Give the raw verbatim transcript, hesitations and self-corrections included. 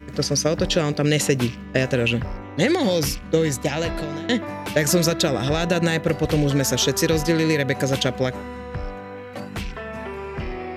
To som sa otočila, on tam nesedí. A ja teda, že nemohol dojsť ďaleko, ne? Tak som začala hľadať najprv, potom už sme sa všetci rozdelili, Rebeka začala plakať.